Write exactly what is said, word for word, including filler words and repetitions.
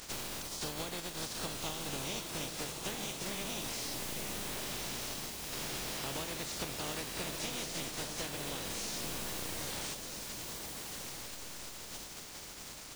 So what if it was compounded on eight makers, thirty-three weeks? And what if it's compounded continuously for seven months?